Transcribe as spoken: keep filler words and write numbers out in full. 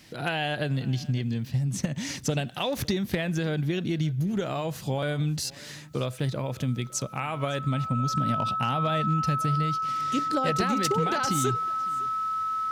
Äh, nicht neben dem Fernseher, sondern auf dem Fernseher hören, während ihr die Bude aufräumt oder vielleicht auch auf dem Weg zur Arbeit. Manchmal muss man ja auch arbeiten tatsächlich. Gibt Leute, David, die tun Matti, das.